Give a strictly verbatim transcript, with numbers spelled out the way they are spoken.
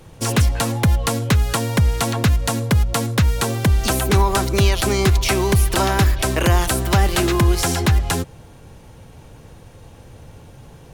И снова в нежных чувствах растворюсь.